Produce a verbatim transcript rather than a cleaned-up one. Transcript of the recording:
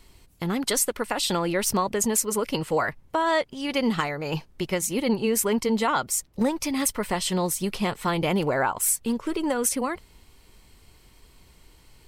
And I'm just the professional your small business was looking for. But you didn't hire me because you didn't use LinkedIn Jobs. LinkedIn has professionals you can't find anywhere else, including those who aren't